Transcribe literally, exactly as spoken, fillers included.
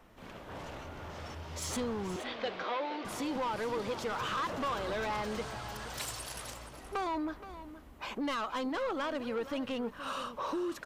Soon, the cold seawater will hit your hot boiler and... boom! Now, I know a lot of you are thinking, who's